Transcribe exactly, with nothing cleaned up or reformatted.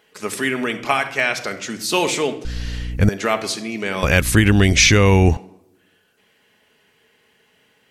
The Freedom Ring Podcast on Truth Social, and then drop us an email at freedom ring show